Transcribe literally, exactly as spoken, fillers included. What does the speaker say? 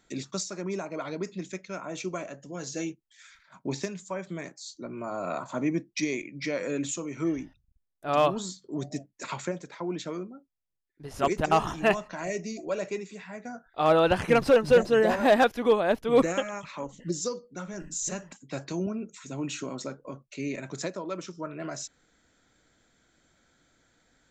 القصه جميله، عجبتني الفكره، عايز اشوف بقى يقدموها ازاي. within five minutes لما حبيبه جي, جي... سوري هوري تفوز وحرفيا تتحول لشاورما بالظبط، اه عادي ولا كان في حاجه. اه ده كده سوري سوري سوري هاف تو جو هاف تو جو ده بالظبط. ده فعلا set the tone في the whole show. I was like اوكي. انا كنت ساعتها والله بشوف وانا نايم على